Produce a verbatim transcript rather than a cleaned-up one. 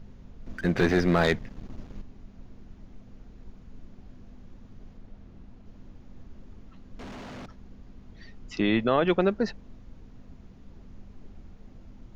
Entonces Smite. Sí, no, yo cuando empecé